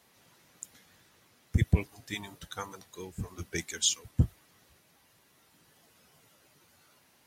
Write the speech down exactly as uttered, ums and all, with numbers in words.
People continued to come and go from the baker's shop.